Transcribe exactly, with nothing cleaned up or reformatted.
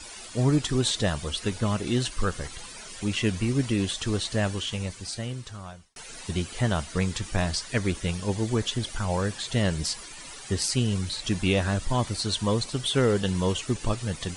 In order to establish that God is perfect, we should be reduced to establishing at the same time that he cannot bring to pass everything over which his power extends. This seems to be a hypothesis most absurd and most repugnant to